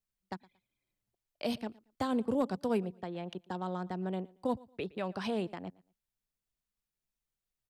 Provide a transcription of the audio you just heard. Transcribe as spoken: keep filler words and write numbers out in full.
Ehkä tämä on niinku ruokatoimittajienkin tavallaan tämmöinen koppi, jonka heitän, että